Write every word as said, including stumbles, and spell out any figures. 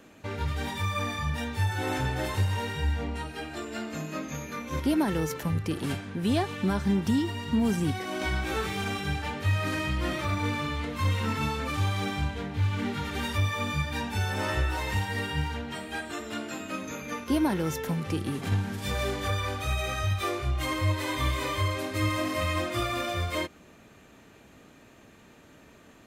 gemalos punkt de. Wir machen die Musik. gemalos punkt de.